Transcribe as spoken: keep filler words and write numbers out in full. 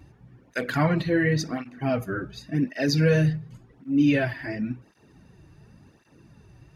The commentaries on Proverbs and Ezra Nehemiah